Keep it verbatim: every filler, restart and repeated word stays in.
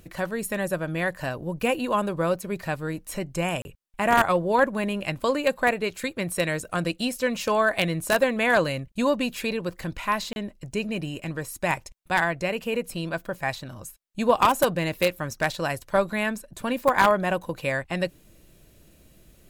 Recovery Centers of America will get you on the road to recovery today. At our award-winning and fully accredited treatment centers on the Eastern Shore and in Southern Maryland, you will be treated with compassion, dignity, and respect by our dedicated team of professionals. You will also benefit from specialized programs, twenty-four hour medical care, and the